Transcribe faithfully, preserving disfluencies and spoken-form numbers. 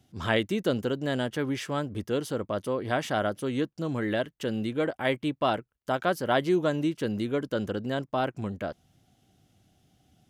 म्हायती तंत्रज्ञानाच्या विश्वांत भितर सरपाचो ह्या शाराचो यत्न म्हणल्यार चंदीगड आयटी पार्क, ताकाच राजीव गांधी चंदीगड तंत्रज्ञान पार्क म्हणटात.